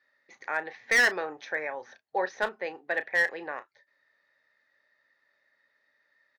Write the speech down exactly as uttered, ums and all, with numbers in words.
on pheromone trails or something, but apparently not.